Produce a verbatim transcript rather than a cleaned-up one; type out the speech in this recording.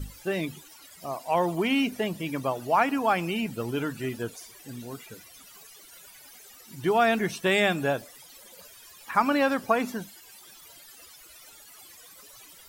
think, uh, are we thinking about, why do I need the liturgy that's in worship? Do I understand that? How many other places?